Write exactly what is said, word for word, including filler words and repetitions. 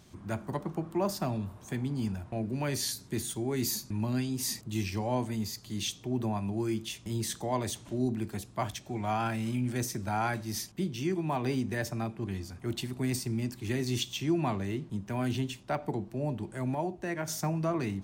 da própria população feminina. Algumas pessoas, mães de jovens que estudam à noite em escolas públicas, particular, em universidades, pediram uma lei dessa natureza. Eu tive conhecimento que já existia uma lei, então a gente está propondo é uma alteração da lei.